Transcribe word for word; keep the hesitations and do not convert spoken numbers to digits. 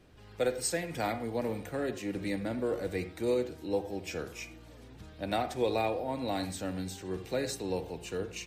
But at the same time, we want to encourage you to be a member of a good local church and not to allow online sermons to replace the local church